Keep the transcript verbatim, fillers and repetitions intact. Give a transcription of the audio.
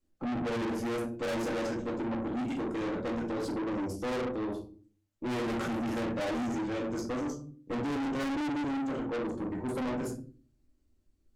como por decías, por ahí sale ese espectro político que de repente todos se vuelven expertos, y de crítica del país y diferentes cosas. Entonces me traen muy, muy muchos recuerdos, porque justamente es